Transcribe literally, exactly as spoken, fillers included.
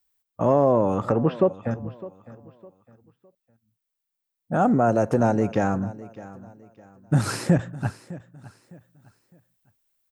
اه خربوش سطح يعني. يا عم قلقتنا عليك يا عم.